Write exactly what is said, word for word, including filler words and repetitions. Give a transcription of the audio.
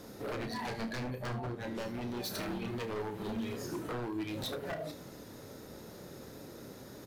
Perezida Kagame ahura na Minisitiri w'Intebe w'u Bubiligi